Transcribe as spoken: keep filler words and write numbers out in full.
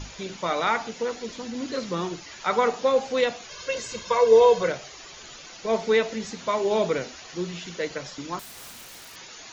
que falar que foi a produção de muitas mãos. Agora, qual foi a principal obra? Qual foi a principal obra do distrito da Itacima?